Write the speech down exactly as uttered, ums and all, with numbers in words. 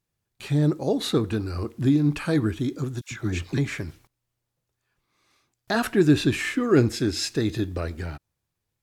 can also denote the entirety of the Jewish nation. After this assurance is stated by God,